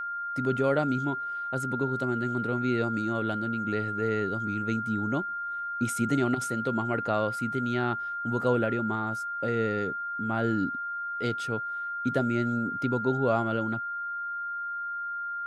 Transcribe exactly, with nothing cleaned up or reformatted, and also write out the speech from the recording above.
Tipo, yo ahora mismo, hace poco justamente encontré un video mío hablando en inglés de dos mil veintiuno y sí tenía un acento más marcado, sí tenía un vocabulario más eh, mal hecho y también tipo conjugaba mal algunas